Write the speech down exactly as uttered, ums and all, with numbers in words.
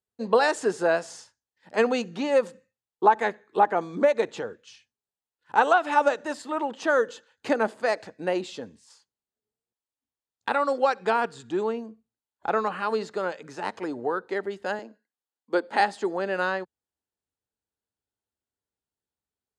blesses us and we give like a, like a mega church. I love how that this little church can affect nations. I don't know what God's doing. I don't know how He's going to exactly work everything. But Pastor Wynn and I,